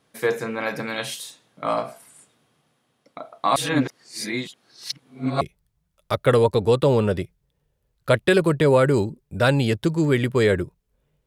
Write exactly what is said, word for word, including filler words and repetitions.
fifth and then a diminished uh, oxygen. అక్కడ ఒక గోతం ఉన్నది. కట్టెలు కొట్టేవాడు దాన్ని ఎత్తుకు వెళ్ళిపోయాడు.